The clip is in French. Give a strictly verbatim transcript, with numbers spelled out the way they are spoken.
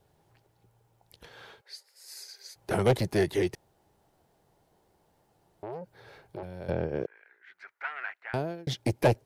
C'était un gars qui, était, qui a été... Euh, je veux dire, dans la cage, est